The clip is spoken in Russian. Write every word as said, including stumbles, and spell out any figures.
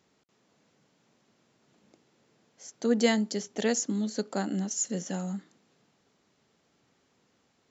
студия антистресс музыка нас связала